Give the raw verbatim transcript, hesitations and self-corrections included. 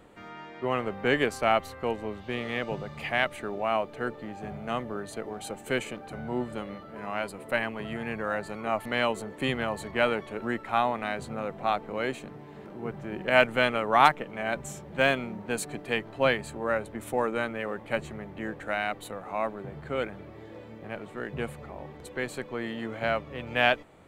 One of the biggest obstacles was being able to capture wild turkeys in numbers that were sufficient to move them, you know, as a family unit or as enough males and females together to recolonize another population. With the advent of rocket nets, then this could take place, whereas before then they would catch them in deer traps or however they could, and, and it was very difficult. It's basically you have a net